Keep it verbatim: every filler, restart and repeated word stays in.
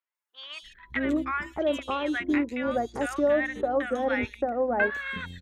and I'm on T V, like, I feel so good, so good, and so, like,